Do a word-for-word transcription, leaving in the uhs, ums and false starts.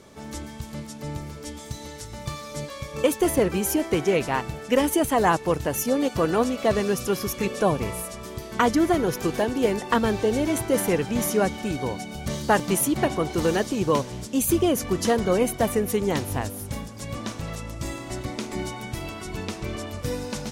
Este servicio te llega gracias a la aportación económica de nuestros suscriptores. Ayúdanos tú también a mantener este servicio activo. Participa con tu donativo y sigue escuchando estas enseñanzas.